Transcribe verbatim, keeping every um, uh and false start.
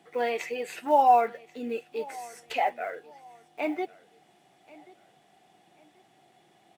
placed his sword in its scabbard, and the